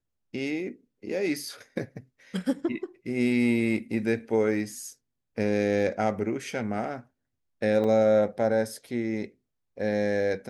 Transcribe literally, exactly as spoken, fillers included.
E, e é isso. E, e, e depois é, a bruxa má, ela parece que é,